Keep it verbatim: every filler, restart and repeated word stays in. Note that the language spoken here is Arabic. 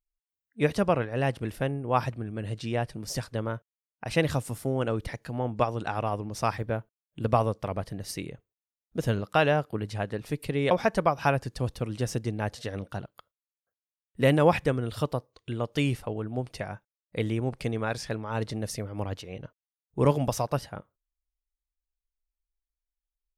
يعتبر العلاج بالفن واحد من المنهجيات المستخدمة عشان يخففون أو يتحكمون ببعض الأعراض المصاحبة لبعض الاضطرابات النفسية، مثل القلق والإجهاد الفكري أو حتى بعض حالات التوتر الجسدي الناتج عن القلق. لأن واحدة من الخطط اللطيفة والممتعة اللي ممكن يمارسها المعالج النفسي مع مراجعينه، ورغم بساطتها